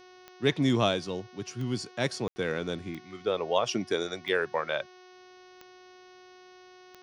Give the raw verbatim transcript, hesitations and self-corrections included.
Rick Neuheisel, which he was excellent there, and then he moved on to Washington, and then Gary Barnett.